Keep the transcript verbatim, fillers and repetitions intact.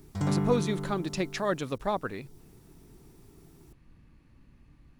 I suppose you've come to take charge of the property.